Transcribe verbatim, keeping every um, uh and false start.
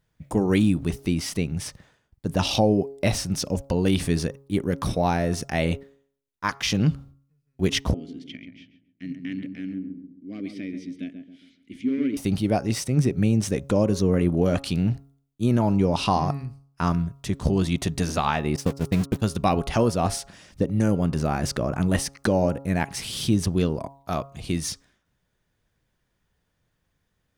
agree with these things, but the whole essence of belief is that it requires a action which causes change. And, and, and why we say this is that if you're already thinking about these things, it means that God is already working in on your heart mm. um, to cause you to desire these sorts of things, because the Bible tells us that no one desires God unless God enacts his will, uh, his